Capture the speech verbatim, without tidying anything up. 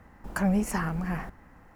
ครั้งที่สามค่ะ